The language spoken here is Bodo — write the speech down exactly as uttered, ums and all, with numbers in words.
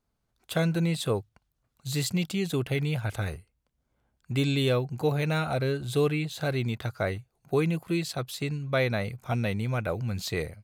चांदनी चौक, जिस्निथि जौथाइनि हाथाइ, दिल्लीयाव गहेना आरो जरी साड़िनि थाखाय बयनिख्रुइ साबसिन बायनाय फान्नायनि मादाव मोनसे।